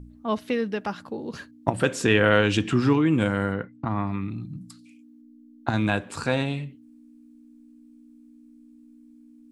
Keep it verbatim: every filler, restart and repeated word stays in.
en fil de parcours? En fait, c'est, euh, j'ai toujours eu une, euh, un, un attrait